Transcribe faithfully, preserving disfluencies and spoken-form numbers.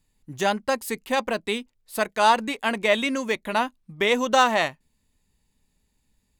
ਜਨਤਕ ਸਿੱਖਿਆ ਪ੍ਰਤੀ ਸਰਕਾਰ ਦੀ ਅਣਗਹਿਲੀ ਨੂੰ ਵੇਖਣਾ ਬੇਹੂਦਾ ਹੈ।